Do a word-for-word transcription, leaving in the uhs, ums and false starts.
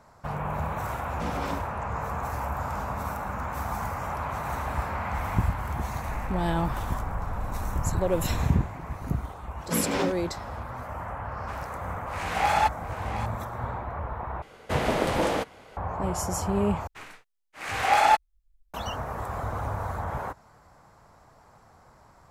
Wow. It's a lot of destroyed places here.